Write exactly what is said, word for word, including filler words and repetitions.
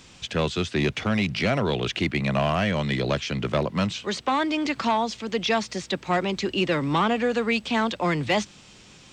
This tells us the Attorney General is keeping an eye on the election developments, responding to calls for the Justice Department to either monitor the recount or investigate